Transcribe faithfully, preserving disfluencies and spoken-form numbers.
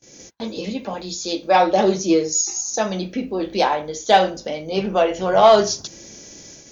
And everybody said, well, those years, so many people would be in the Stones, man. And everybody thought, oh, it's